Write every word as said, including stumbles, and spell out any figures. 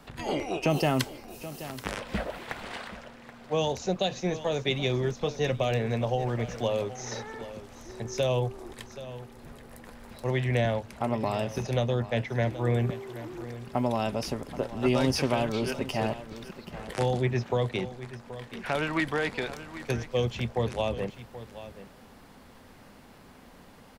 Jump down. Jump down. Well, since I've seen this part of the video, we were supposed to hit a button and then the whole room explodes. And so, so, what do we do now? I'm alive. It's another adventure map ruined. I'm alive. I sur the, the only survivor was the cat. Well, we just broke it. How did we break it? Because Bochi poured lava in.